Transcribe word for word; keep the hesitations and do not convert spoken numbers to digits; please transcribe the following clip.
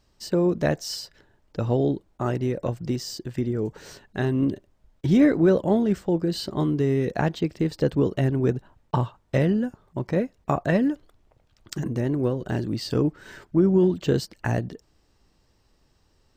So that's the whole idea of this video, and here we'll only focus on the adjectives that will end with al, okay, al, and then, well, as we saw, we will just add